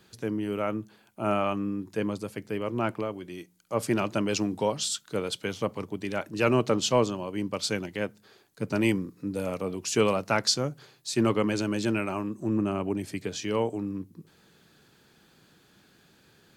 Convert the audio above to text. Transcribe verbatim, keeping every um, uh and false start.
Estem millorant en temes d'efecte hivernacle, vull dir, al final també és un cost que després repercutirà, ja no tan sols amb el vint per cent aquest que tenim de reducció de la taxa, sinó que a més a més generarà un, una bonificació, un...